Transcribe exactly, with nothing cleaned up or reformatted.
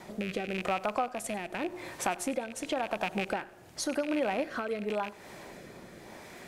menjamin protokol kesehatan saat sidang secara tatap muka. Sugeng menilai hal yang dilakukan